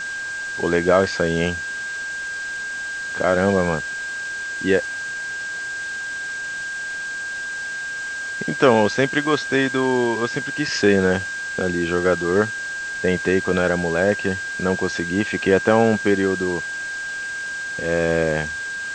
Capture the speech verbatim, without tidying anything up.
Pô, legal isso aí, hein? Caramba, mano. E é- Então, eu sempre gostei do. Eu sempre quis ser, né? Ali, jogador. Tentei quando era moleque, não consegui. Fiquei até um período